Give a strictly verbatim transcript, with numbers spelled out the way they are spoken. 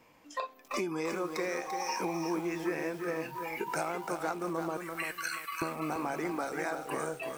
Primero que un muelle de gente estaban tocando una, una marimba de arco.